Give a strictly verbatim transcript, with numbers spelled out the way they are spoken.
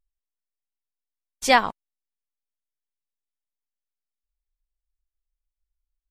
叫